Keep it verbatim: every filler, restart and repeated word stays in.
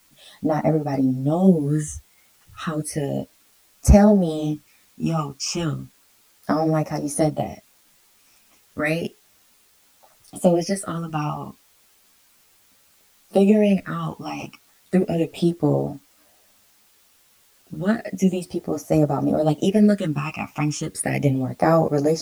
Not everybody knows how to tell me, yo, chill. I don't like how you said that. Right? So it's just all about figuring out, like, through other people, what do these people say about me? Or like even looking back at friendships that didn't work out, relationships